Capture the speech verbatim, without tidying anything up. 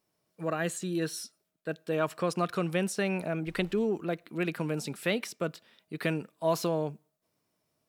what I see is that they are, of course, not convincing. Um, you can do like really convincing fakes, but you can also